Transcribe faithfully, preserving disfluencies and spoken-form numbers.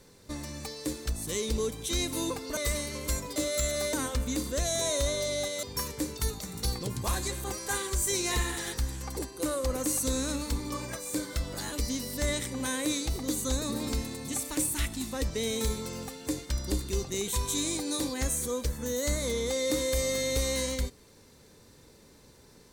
sem motivo pra viver. Não pode fantasiar o coração pra viver na ilusão, disfarçar que vai bem, porque o destino é sofrer.